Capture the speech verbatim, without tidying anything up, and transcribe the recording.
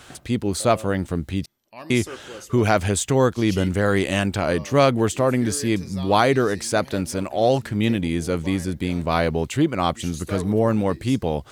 people suffering from P T S D who have historically been very anti-drug. We're starting to see wider acceptance in all communities of these as being viable treatment options because more and more people